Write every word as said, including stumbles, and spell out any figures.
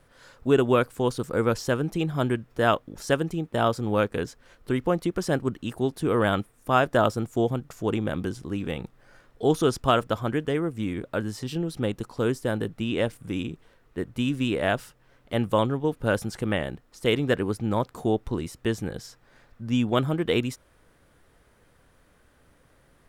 With a workforce of over seventeen thousand workers, three point two percent would equal to around five thousand four hundred forty members leaving. Also, as part of the hundred-day review, a decision was made to close down the D F V, the D V F, and Vulnerable Persons Command, stating that it was not core police business. The one hundred eighty